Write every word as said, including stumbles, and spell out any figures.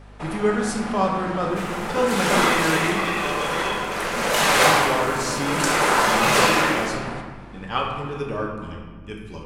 If you ever see Father and Mother, tell them about Mary. The water ceased, and out into the dark night it flowed.